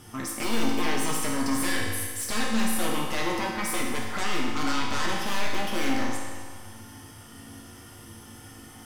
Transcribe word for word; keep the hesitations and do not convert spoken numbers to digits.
and irresistible desserts. Start by saving thirty-five percent with Prime on all body care and candles.